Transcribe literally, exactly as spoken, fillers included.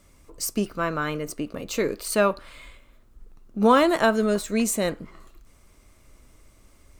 speak my mind and speak my truth. So one of the most recent